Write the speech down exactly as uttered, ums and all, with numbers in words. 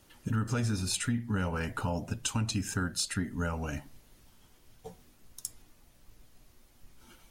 It replaces a street railway called the Twenty-third Street Railway.